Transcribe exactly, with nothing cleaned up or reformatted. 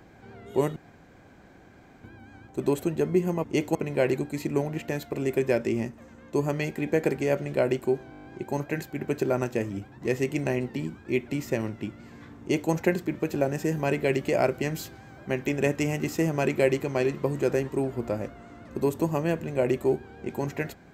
तो दोस्तों जब भी हम एक अपनी गाड़ी को किसी लॉन्ग डिस्टेंस पर लेकर जाते हैं तो हमें कृपया करके अपनी गाड़ी को एक कांस्टेंट स्पीड पर चलाना चाहिए, जैसे कि नब्बे, अस्सी, सत्तर। एक कांस्टेंट स्पीड पर चलाने से हमारी गाड़ी के आरपीएम्स मेंटेन रहते हैं, जिससे हमारी गाड़ी का माइलेज बहुत ज़्यादा इंप्रूव होता है। तो दोस्तों हमें अपनी गाड़ी को एक कांस्टेंट